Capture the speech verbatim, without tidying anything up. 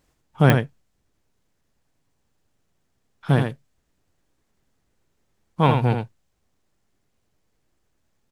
はい。はい。うん、うん。